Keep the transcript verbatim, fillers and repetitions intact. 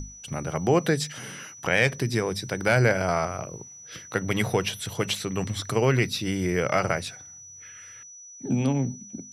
Надо работать, проекты делать и так далее, а как бы не хочется. Хочется дома скроллить и орать. Ну,